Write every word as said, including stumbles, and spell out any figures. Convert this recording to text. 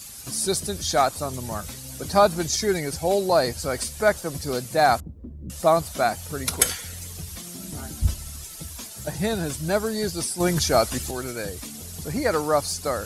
consistent shots on the mark. But Todd's been shooting his whole life, so I expect him to adapt and bounce back pretty quick. A hen has never used a slingshot before today, so he had a rough start.